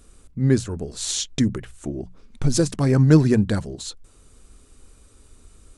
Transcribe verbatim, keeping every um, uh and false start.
Miserable, stupid fool, possessed by a million devils.